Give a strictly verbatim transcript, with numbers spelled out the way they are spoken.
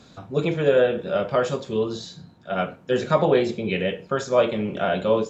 Looking for the uh, partial tools, uh, there's a couple ways you can get it. First of all, you can uh, go